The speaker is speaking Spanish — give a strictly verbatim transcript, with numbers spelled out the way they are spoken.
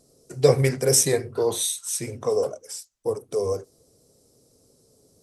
dos mil trescientos cinco dólares por todo.